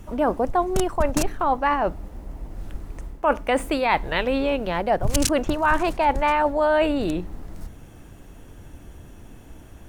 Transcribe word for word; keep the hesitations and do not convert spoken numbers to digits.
เดี๋ยวก็ต้องมีคนที่เขาแบบปลดเกษียณอะไรอย่างเงี้ยเดี๋ยวต้องมีพื้นที่ว่างให้แกแน่เว้ย